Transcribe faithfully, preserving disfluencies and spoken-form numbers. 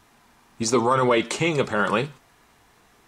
He's the runaway king, apparently.